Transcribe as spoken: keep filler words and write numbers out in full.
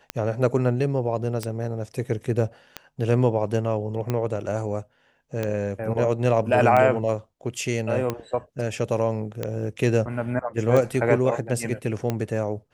يعني احنا كنا نلم بعضنا زمان، انا افتكر كده، نلم بعضنا ونروح نقعد على القهوة. آه كنا نقعد ايوه، نلعب دورين الالعاب. دومنا، كوتشينة، ايوه بالظبط. آه شطرنج، آه كده. كنا بنلعب شويه دلوقتي حاجات كل واحد برضه ماسك جميله. التليفون بتاعه.